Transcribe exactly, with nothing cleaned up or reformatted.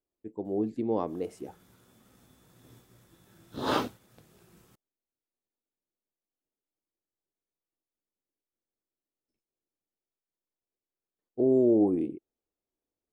Y como último, Amnesia. Uy,